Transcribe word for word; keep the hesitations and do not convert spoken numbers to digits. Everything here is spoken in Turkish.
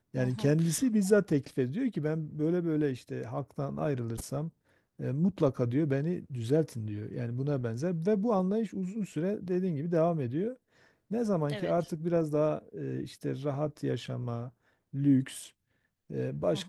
Hı Yani hı. kendisi bizzat teklif ediyor ki ben böyle böyle işte haktan ayrılırsam e, mutlaka diyor beni düzeltin diyor. Yani buna benzer ve bu anlayış uzun süre dediğin gibi devam ediyor. Ne zaman ki Evet. artık biraz daha e, işte rahat yaşama, lüks, e, Hı başka